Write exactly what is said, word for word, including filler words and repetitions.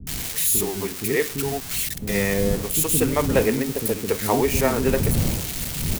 في السوق الكريبتو. آه بخصوص المبلغ اللي انت بتحوشه، انا اديلك